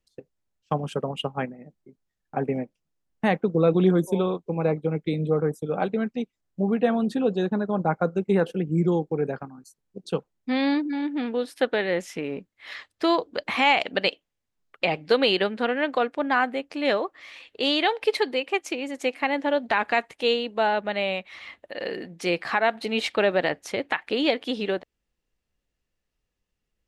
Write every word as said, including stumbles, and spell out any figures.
সমস্যা টমস্যা হয় নাই আর কি আলটিমেটলি। হ্যাঁ, একটু গোলাগুলি হয়েছিল, ও তোমার একজন একটু ইনজয়ার্ড হয়েছিল। আলটিমেটলি মুভিটা এমন ছিল যে এখানে তোমার ডাকাতদেরকে আসলে হিরো করে দেখানো হয়েছে, বুঝছো? হুম হুম হুম, বুঝতে পেরেছি। তো হ্যাঁ, মানে একদম এইরম ধরনের গল্প না দেখলেও এইরম কিছু দেখেছি যে যেখানে ধরো ডাকাতকেই বা মানে আহ, যে খারাপ জিনিস করে বেড়াচ্ছে তাকেই আর কি হিরো